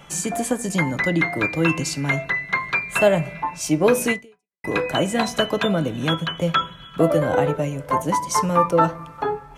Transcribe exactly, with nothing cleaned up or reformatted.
失質殺人のトリックを解いてしまい、さらに死亡推定時刻を改ざんしたことまで見破って僕のアリバイを崩してしまうとは。